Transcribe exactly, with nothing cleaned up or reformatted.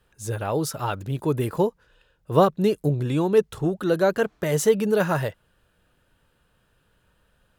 ज़रा उस आदमी को देखो। वह अपनी उँगलियों में थूक लगाकर पैसे गिन रहा है।